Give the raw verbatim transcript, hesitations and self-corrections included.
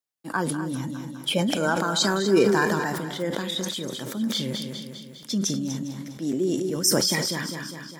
二零年全额报销率达到百分之八十九的峰值，近几年比例有所下降。